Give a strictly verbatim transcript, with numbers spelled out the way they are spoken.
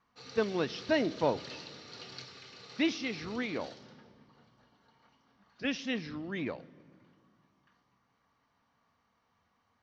This thing, folks. This is real. This is real.